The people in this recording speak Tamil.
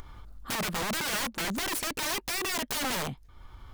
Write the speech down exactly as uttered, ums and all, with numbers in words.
அந்த வண்டியில ஒவ்வொரு சீட்லயும் டிவி இருக்காங்க.